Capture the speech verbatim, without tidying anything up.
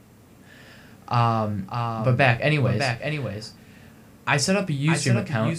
Um, um, but back, anyways, but back, anyways, I set up a Ustream account